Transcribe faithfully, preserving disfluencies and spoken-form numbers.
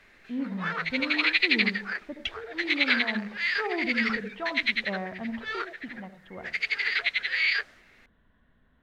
Even as the moon seemed, the tiny young man strolled in with a jaunty air and took his seat next to us.